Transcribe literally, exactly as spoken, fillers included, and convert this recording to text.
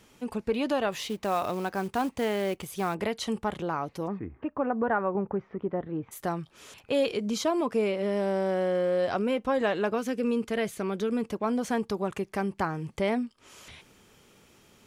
In quel periodo era uscita una cantante che si chiama Gretchen Parlato, sì, che collaborava con questo chitarrista, e diciamo che eh, a me poi la, la cosa che mi interessa maggiormente quando sento qualche cantante